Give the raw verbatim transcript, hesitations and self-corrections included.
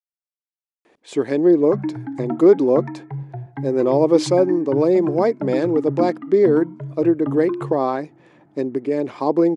Sir Henry looked, and Good looked, and then all of a sudden the lame white man with a black beard uttered a great cry and began hobbling